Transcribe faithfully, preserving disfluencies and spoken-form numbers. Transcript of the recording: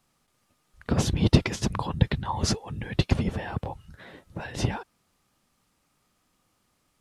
Kosmetik ist im Grunde genauso unnötig wie Werbung, weil sie ja